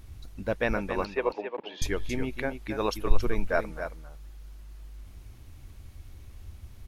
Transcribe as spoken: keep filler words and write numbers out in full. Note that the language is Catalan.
Depenen de la seva composició química i de l'estructura interna.